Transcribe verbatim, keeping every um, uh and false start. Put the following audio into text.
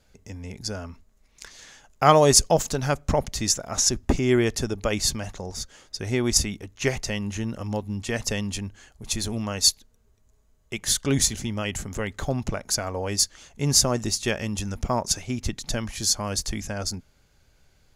in the exam. Alloys often have properties that are superior to the base metals. So here we see a jet engine, a modern jet engine, which is almost exclusively made from very complex alloys. Inside this jet engine, the parts are heated to temperatures as high as two thousand.